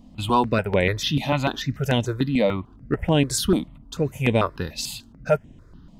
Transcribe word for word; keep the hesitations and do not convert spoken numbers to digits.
as well, by the way, and she has actually put out a video replying to Swoop, talking about this. Her